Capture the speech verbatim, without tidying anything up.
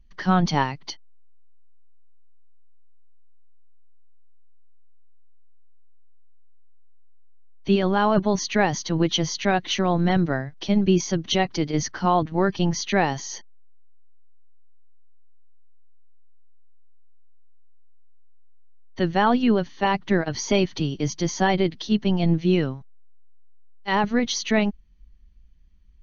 contact, the allowable stress to which a structural member can be subjected is called working stress. The value of factor of safety is decided keeping in view average strength,